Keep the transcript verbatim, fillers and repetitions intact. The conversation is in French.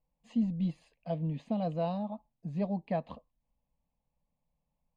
six BIS avenue Saint-Lazare, zéro quatre,